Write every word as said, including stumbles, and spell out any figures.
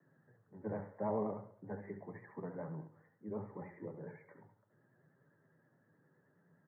Wzrastała zaciekłość huraganu i rosła siła deszczu.